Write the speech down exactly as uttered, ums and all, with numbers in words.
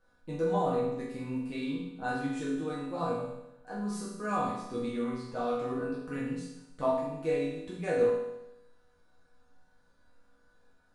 In the morning, the king came as usual to inquire, and was surprised to hear his daughter and the prince talking gaily together.